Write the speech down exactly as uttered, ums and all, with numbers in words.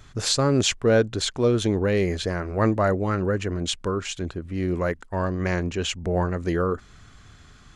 The sun spread disclosing rays, and one by one regiments burst into view like armed men just born of the earth.